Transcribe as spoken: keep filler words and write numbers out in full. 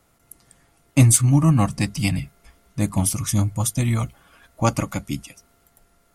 En su muro norte tiene, de construcción posterior, cuatro capillas.